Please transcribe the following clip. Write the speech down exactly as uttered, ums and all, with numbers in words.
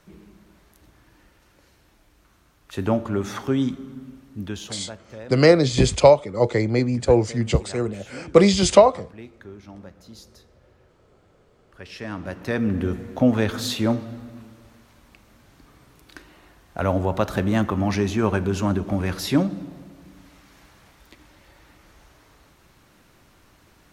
C'est donc le fruit de son baptême. The man is just talking. Okay, maybe he told a few jokes here and there, but he's just talking. Que Jean-Baptiste prêchait un baptême de conversion. Alors on ne voit pas très bien comment Jésus aurait besoin de conversion.